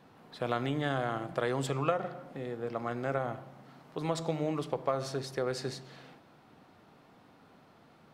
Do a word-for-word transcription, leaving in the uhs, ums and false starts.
O sea, la niña traía un celular eh, de la manera pues, más común. Los papás este, a veces